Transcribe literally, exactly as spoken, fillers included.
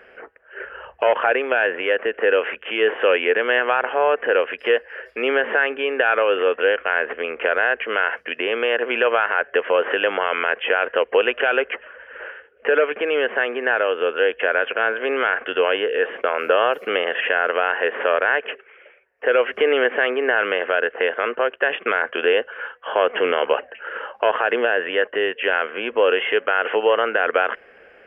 آخرین وضعیت ترافیکی سایر محورها: ترافیک نیمه سنگین در آزادراه قزوین کرج، محدوده مهرویلا و حد فاصل محمدشهر تا پل کلک. ترافیک نیمه سنگین در آزادراه کرج قزوین، محدوده‌های استاندارد، مهرشهر و حصارک. ترافیک نیمه سنگین در محور تهران پاکدشت، محدوده خاتون آباد. آخرین وضعیت جوی: بارش برف و باران در برخی